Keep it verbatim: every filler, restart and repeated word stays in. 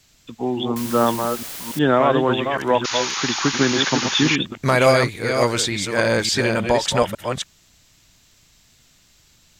and um, uh, you know, otherwise you get rocked pretty quickly in this competition. Mate, I obviously uh, sit in a box, not once.